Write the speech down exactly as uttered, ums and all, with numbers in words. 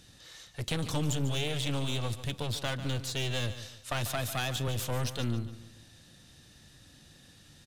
It kind of comes in waves, you know. You have people starting to say the five five fives away first, and